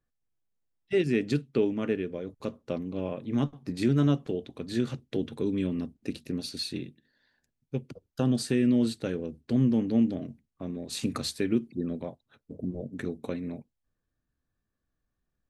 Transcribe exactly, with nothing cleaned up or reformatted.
せいぜいじゅっ頭生まれればよかったんが、今ってじゅうなな頭とかじゅうはち頭とか産むようになってきてますし、やっぱ豚の性能自体はどんどんどんどん、あの、進化してるっていうのが、この業界の。